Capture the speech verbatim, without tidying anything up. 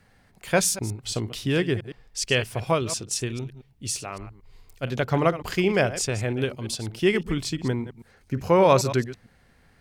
kristen som kirke skal forholde sig til islam. Og det der kommer nok primært til at handle om sådan kirkepolitik, men vi prøver også at dykke